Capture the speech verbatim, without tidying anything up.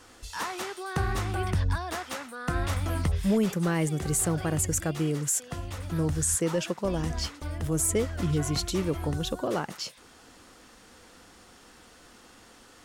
Muito mais nutrição para seus cabelos. Novo Seda Chocolate. Você irresistível como chocolate.